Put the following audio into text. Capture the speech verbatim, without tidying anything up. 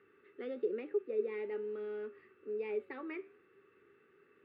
Lên cho chị mấy khúc dài dài tầm uh, dài sáu mét.